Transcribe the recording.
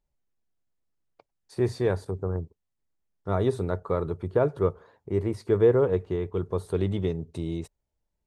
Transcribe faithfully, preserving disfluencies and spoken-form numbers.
Sì, sì, assolutamente. No, io sono d'accordo. Più che altro il rischio vero è che quel posto lì diventi